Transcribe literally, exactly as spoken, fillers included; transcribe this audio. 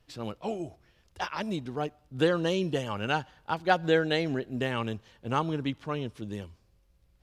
So I went, oh, I need to write their name down. And I, I've got their name written down, and, and I'm going to be praying for them.